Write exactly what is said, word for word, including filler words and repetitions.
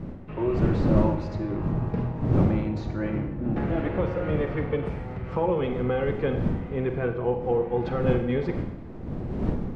expose ourselves to the mainstream. Yeah, because I mean, if you've been following American independent or, or alternative music